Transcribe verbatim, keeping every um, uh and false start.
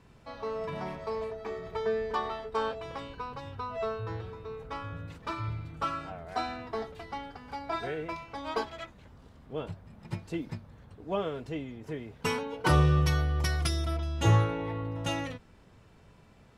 Ready? One, two, one, two, three.